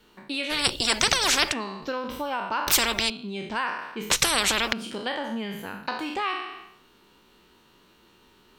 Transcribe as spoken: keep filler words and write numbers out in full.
I jeżeli jedyną rzeczą, którą twoja babcia robi nie tak, jest to, że robi ci kotleta z mięsa, a ty i tak